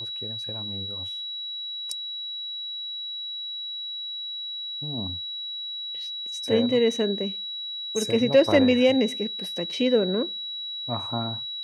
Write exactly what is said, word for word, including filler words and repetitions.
Todos quieren ser amigos. Hmm, Está Ser, interesante. Porque ser si la todos te pareja. envidian es que pues está chido, ¿no? Ajá.